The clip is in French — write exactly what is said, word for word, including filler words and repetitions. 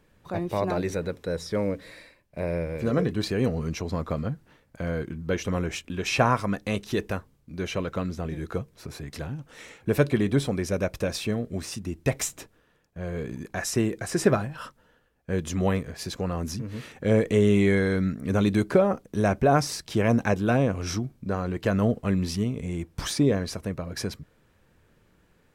À part dans les adaptations... Euh... Finalement, les deux séries ont une chose en commun. Euh, ben justement, le, le charme inquiétant de Sherlock Holmes dans les deux cas, ça c'est clair. Le fait que les deux sont des adaptations aussi des textes euh, assez, assez sévères, euh, du moins c'est ce qu'on en dit. Mm-hmm. Euh, et euh, dans les deux cas, la place qu'Irène Adler joue dans le canon holmesien est poussée à un certain paroxysme.